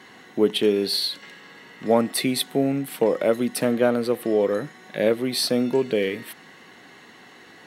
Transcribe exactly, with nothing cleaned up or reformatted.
which is one teaspoon for every ten gallons of water every single day.